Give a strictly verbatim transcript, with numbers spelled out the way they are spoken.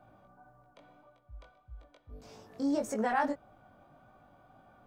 И я всегда радуюсь.